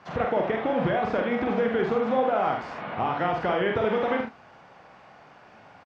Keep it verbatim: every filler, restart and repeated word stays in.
Para qualquer conversa ali entre os defensores do Audax. Arrascaeta, levantamento.